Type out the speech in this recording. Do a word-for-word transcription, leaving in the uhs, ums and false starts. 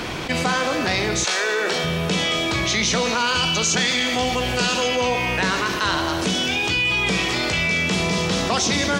You find an answer. She showed not the same woman that'll walk down the aisle. Cause she been